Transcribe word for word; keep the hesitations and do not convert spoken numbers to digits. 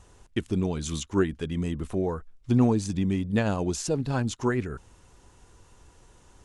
If the noise was great that he made before, the noise that he made now was seven times greater.